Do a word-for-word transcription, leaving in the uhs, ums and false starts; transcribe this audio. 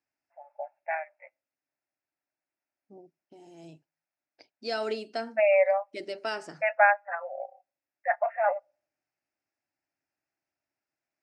son constantes. Ok. ¿Y ahorita Pero, qué te pasa? ¿qué pasa? O, o sea,